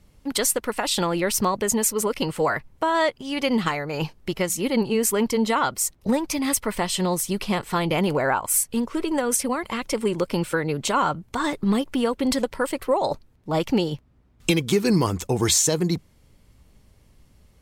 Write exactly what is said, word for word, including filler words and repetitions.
Just the professional your small business was looking for. But you didn't hire me because you didn't use LinkedIn Jobs. LinkedIn has professionals you can't find anywhere else, including those who aren't actively looking for a new job, but might be open to the perfect role, like me. In a given month, over seventy...